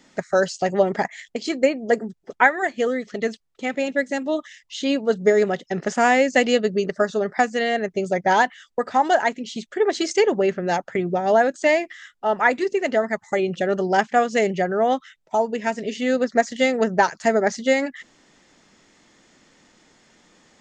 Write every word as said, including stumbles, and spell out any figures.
the first like woman pre like she they like I remember Hillary Clinton's campaign, for example, she was very much emphasized the idea of like being the first woman president and things like that. Where Kamala, I think she's pretty much she stayed away from that pretty well, I would say. Um, I do think the Democrat Party in general, the left, I would say in general, probably has an issue with messaging, with that type of messaging.